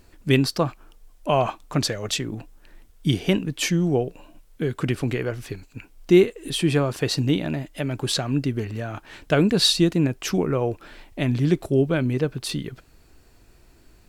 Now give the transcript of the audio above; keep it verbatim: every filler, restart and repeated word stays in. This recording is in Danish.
Venstre og konservative. I hen ved tyve år øh, kunne det fungere, i hvert fald femten. Det synes jeg var fascinerende, at man kunne samle de vælgere. Der er jo ingen, der siger, at det er naturlov af en lille gruppe af midterpartier